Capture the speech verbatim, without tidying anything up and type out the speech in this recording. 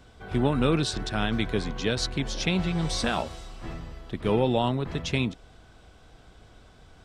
He won't notice in time because he just keeps changing himself to go along with the change.